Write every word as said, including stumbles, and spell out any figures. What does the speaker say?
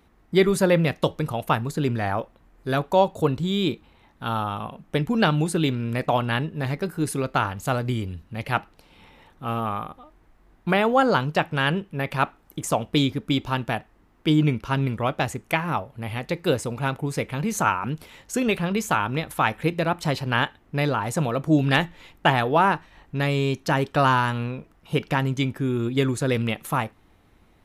เยรูซาเล็มเนี่ยตกเป็นของฝ่ายมุสลิมแล้วแล้วก็คนที่เป็นผู้นำมุสลิมในตอนนั้นนะฮะก็คือสุลต่านซาลาดีนนะครับแม้ว่าหลังจากนั้นนะครับอีกสองปีคือปีปีหนึ่งพันหนึ่งร้อยแปดสิบเก้านะฮะจะเกิดสงครามครูเสดครั้งที่สามซึ่งในครั้งที่สามเนี่ยฝ่ายคริสต์ได้รับชัยชนะในหลายสมรภูมินะแต่ว่าในใจกลางเหตุการณ์จริงๆคือเยรูซาเล็มเนี่ยฝ่าย